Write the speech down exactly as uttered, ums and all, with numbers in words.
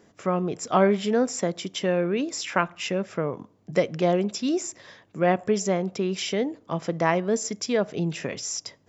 from its original statutory structure from that guarantees representation of a diversity of interest.